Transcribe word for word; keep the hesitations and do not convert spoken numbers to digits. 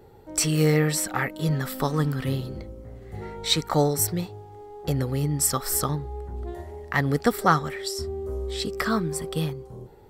Tears are in the falling rain. She calls me in the wind's soft song, and with the flowers she comes again.